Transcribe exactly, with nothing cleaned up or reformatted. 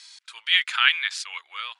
'Twill be a kindness, so it will.